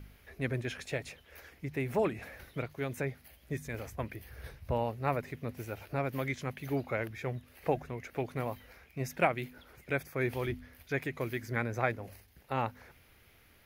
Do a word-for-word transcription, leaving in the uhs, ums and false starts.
nie będziesz chcieć. I tej woli brakującej nic nie zastąpi. Bo nawet hipnotyzer, nawet magiczna pigułka, jakby się połknął czy połknęła, nie sprawi, wbrew twojej woli, że jakiekolwiek zmiany zajdą. A